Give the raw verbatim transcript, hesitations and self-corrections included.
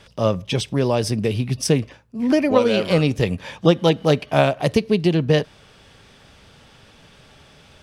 of just realizing that he could say literally Whatever. anything. Like, like, like. Uh, I think we did a bit.